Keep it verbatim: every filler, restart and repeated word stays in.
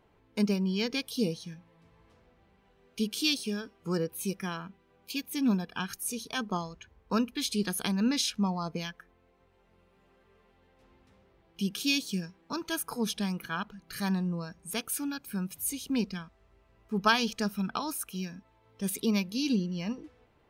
in der Nähe der Kirche. Die Kirche wurde ca. vierzehnhundertachtzig erbaut und besteht aus einem Mischmauerwerk. Die Kirche und das Großsteingrab trennen nur sechshundertfünfzig Meter, wobei ich davon ausgehe, dass Energielinien